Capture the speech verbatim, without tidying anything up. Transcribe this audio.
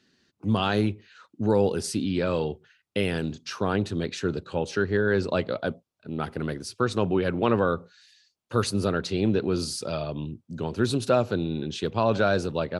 my role as C E O and trying to make sure the culture here is like, I, I'm not going to make this personal, but we had one of our persons on our team that was um, going through some stuff, and, and she apologized of like,